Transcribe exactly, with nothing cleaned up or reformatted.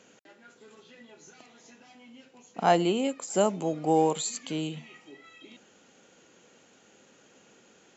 олег забугорский